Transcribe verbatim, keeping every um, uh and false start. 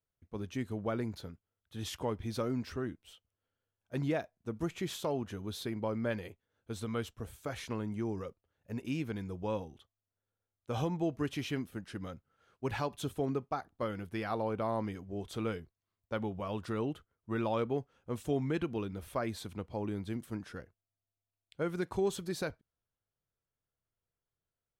by the Duke of Wellington to describe his own troops. And yet, the British soldier was seen by many as the most professional in Europe and even in the world. The humble British infantrymen would help to form the backbone of the Allied army at Waterloo. They were well drilled, reliable, and formidable in the face of Napoleon's infantry. Over the course of this episode,